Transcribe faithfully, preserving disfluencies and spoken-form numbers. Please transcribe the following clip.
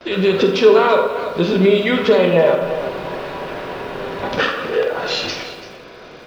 To, to chill out. This is me and you time now. Yeah, shit.